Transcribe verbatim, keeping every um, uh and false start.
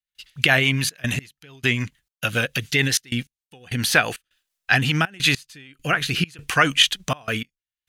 games and his building of a, a dynasty for himself. And he manages to, or actually he's approached by